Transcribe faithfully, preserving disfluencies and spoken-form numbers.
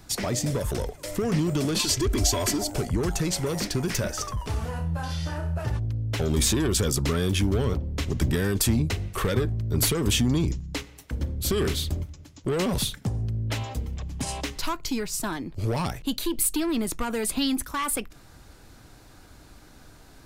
Spicy Buffalo. Four new delicious dipping sauces put your taste buds to the test. Only Sears has the brands you want with the guarantee, credit, and service you need. Sears. Where else? Talk to your son. Why? He keeps stealing his brother's Hanes Classic